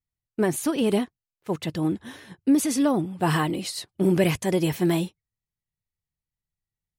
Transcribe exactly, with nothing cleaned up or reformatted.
Men så är det, fortsatte hon. missus Long var här nyss och hon berättade det för mig.